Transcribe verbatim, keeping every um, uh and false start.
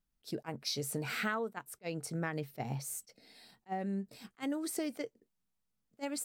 you anxious and how that's going to manifest. Um, and also that there are